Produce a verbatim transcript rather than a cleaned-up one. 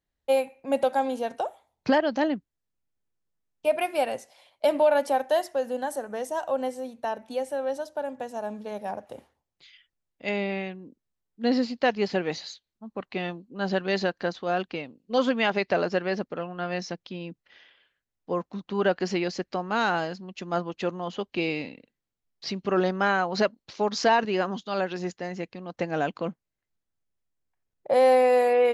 Eh, me toca a mí, ¿cierto? Claro, dale. ¿Qué prefieres? ¿Emborracharte después de una cerveza o necesitar diez cervezas para empezar a embriagarte? Eh, necesitar diez cervezas, ¿no? Porque una cerveza casual que no soy muy afecta a la cerveza, pero alguna vez aquí por cultura, qué sé yo, se toma, es mucho más bochornoso que sin problema, o sea, forzar, digamos, no la resistencia que uno tenga al alcohol.